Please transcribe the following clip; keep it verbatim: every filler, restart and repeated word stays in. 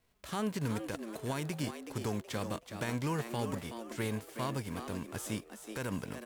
ꯊꯥꯡꯖ ꯅꯨꯃꯤꯠꯇ ꯈ꯭ꯋꯥꯏꯗꯒꯤ ꯈꯨꯗꯣꯡꯆꯥꯕ ꯕꯦꯡꯒ꯭ꯂꯣꯔ ꯐꯥꯎꯕꯒꯤ ꯇ꯭ꯔꯦꯟ ꯐꯥꯕꯒꯤ ꯃꯇꯝ ꯑꯁꯤ ꯀꯔꯝꯕꯅꯣ?